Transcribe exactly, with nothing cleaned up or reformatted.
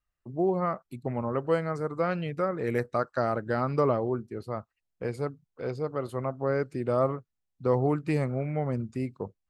burbuja y como no le pueden hacer daño y tal, él está cargando la ulti. O sea, ese, esa persona puede tirar dos ultis en un momentico.